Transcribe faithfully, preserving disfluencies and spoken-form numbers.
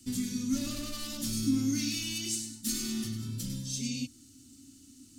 To Rosemary's, she